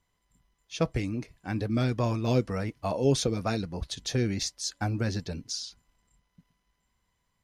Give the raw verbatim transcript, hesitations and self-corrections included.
Shopping and a mobile library are also available to tourists and residents.